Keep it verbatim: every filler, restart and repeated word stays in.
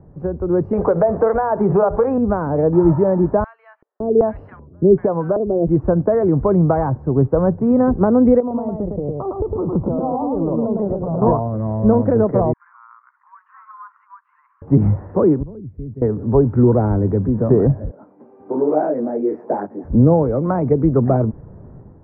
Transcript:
centodue e cinque, bentornati sulla prima radiovisione d'Italia. Noi siamo Barbara di Santarelli, un po' l'imbarazzo questa mattina, ma non diremo mai perché. No, no, non credo proprio. Sì. Poi voi siete voi plurale, capito? Sì. Plurale maestatis. Noi ormai, capito, Barbara?